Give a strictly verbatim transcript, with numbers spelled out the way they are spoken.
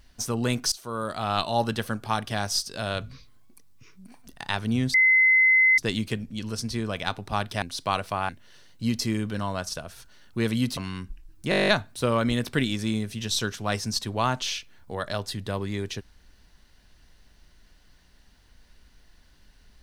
the links for uh, all the different podcast uh, avenues that you could you listen to, like Apple Podcast, Spotify, YouTube, and all that stuff. We have a YouTube. Um, yeah, yeah, yeah. So, I mean, it's pretty easy. If you just search License to Watch or L two W, it should